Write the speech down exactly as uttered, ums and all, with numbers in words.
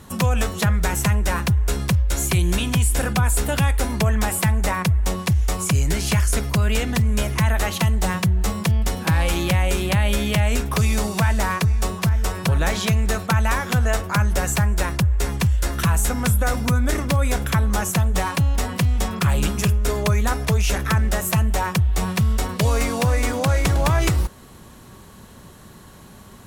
болып жанбасаң да, сен министр бастық әкім болмасаң да, сені жақсы көремін мен әрқашанда. Ай, ай, ай, ай, күю бала, бола жеңді бала қылып алдасаң да, қасымызда өмір бойы қалмасаң да, айын жұртты ойлап қойшы анда-санда. Ой, ой, ой, ой.